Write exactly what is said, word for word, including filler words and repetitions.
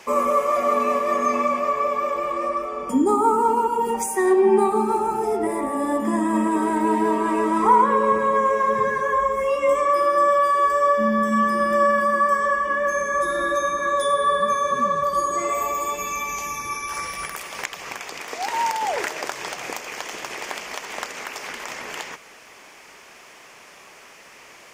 Nói xăm nói